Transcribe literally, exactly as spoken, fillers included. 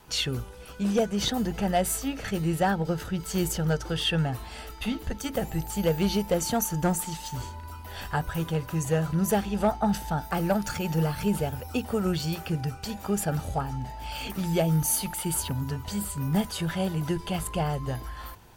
chaud. Il y a des champs de canne à sucre et des arbres fruitiers sur notre chemin. Puis, petit à petit, la végétation se densifie. Après quelques heures, nous arrivons enfin à l'entrée de la réserve écologique de Pico San Juan. Il y a une succession de piscines naturelles et de cascades.